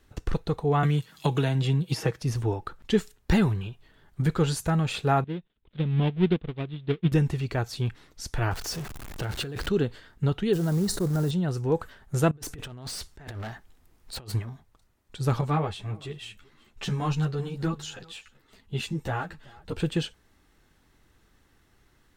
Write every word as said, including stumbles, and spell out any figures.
protokołami oględzin i sekcji zwłok. Czy w pełni wykorzystano ślady, które mogły doprowadzić do identyfikacji sprawcy? W trakcie lektury notuję, że na miejscu odnalezienia zwłok zabezpieczono spermę. Co z nią? Czy zachowała się gdzieś? Czy można do niej dotrzeć? Jeśli tak, to przecież